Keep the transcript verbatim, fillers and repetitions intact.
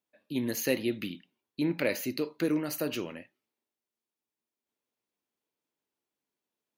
in Serie B, in prestito per una stagione.